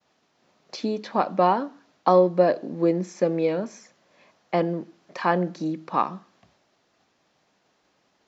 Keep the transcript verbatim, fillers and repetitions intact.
Tee Tua Ba Albert Winsemius and Tan Gee Paw